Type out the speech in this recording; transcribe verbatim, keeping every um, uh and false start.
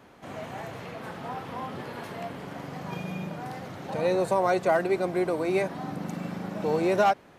चलिए दोस्तों, हमारी चाट भी कंप्लीट हो गई है। तो ये था